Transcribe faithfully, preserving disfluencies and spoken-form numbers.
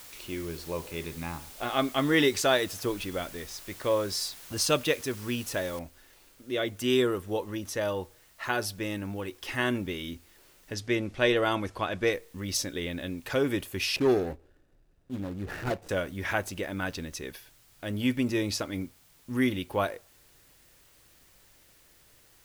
Q is located now. I'm, I'm really excited to talk to you about this because the subject of retail, the idea of what retail has been and what it can be, has been played around with quite a bit recently, and, and COVID for sure, you know, you had to you had to get imaginative. And you've been doing something really quite